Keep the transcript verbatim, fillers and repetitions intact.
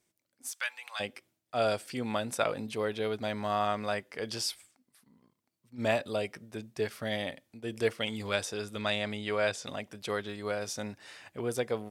spending like a few months out in Georgia with my mom. Like I just met like the different the different U S's, the Miami U S and like the Georgia U S, and it was like a